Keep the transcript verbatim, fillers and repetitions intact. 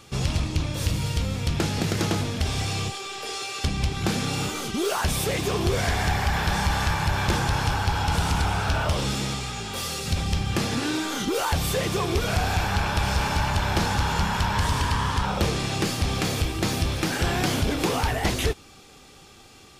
I see the world. I see the world. What I could